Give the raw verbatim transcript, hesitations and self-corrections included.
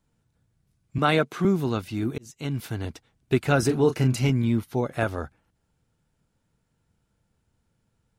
My approval of you is infinite, because it will continue forever.